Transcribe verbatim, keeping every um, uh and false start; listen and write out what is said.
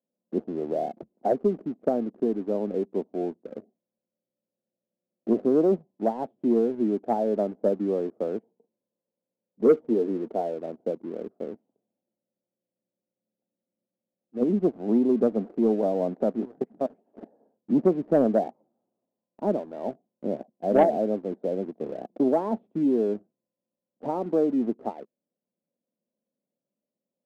This is a wrap. I think he's trying to create his own April Fool's Day. Disorder, last year he retired on February first. This year he retired on February first. Maybe he just really doesn't feel well on February first. You think he's coming back? I don't know. Yeah, I don't, I don't think so. I think it's a wrap. Last year, Tom Brady retired.